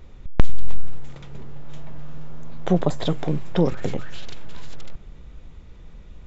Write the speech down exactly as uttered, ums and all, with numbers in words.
попа страпон торт блядь